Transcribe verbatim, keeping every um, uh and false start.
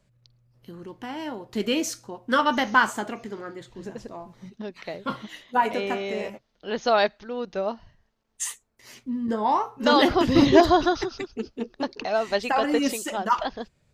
Europeo, tedesco? No, vabbè, basta, troppe domande, scusa, sto. Ok. Vai, tocca a E... te. Lo so, è Pluto? No, non No, è come no? Pluto. Ok, vabbè, Stavo cinquanta e di dire se- no, cinquanta.